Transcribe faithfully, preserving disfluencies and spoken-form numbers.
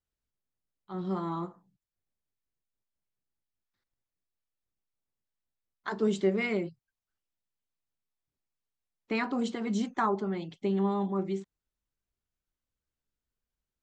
Aham. A Torre de T V? Tem a Torre de T V digital também, que tem uma, uma vista.